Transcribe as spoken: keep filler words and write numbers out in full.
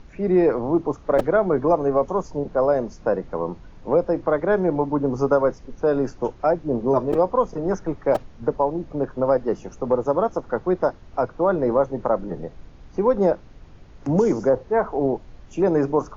В эфире выпуск программы «Главный вопрос» с Николаем Стариковым. В этой программе мы будем задавать специалисту один главный вопрос и несколько дополнительных наводящих, чтобы разобраться в какой-то актуальной и важной проблеме. Сегодня мы в гостях у члена Изборского